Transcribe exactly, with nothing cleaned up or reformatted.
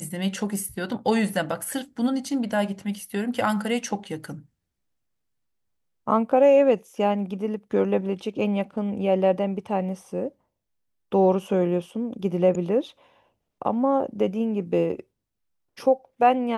izlemeyi çok istiyordum. O yüzden bak sırf bunun için bir daha gitmek istiyorum ki Ankara'ya çok yakın. Ankara evet yani gidilip görülebilecek en yakın yerlerden bir tanesi. Doğru söylüyorsun, gidilebilir. Ama dediğin gibi çok ben